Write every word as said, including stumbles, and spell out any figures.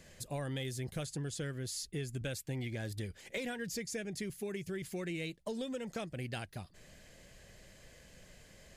are amazing. Customer service is the best thing you guys do. eight hundred, six seven two, four three four eight, aluminum company dot com.